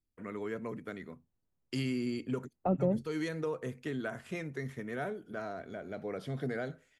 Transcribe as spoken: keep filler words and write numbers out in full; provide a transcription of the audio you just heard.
el gobierno británico. Y lo que, lo que Ok. estoy viendo es que la gente en general, la, la- la población general,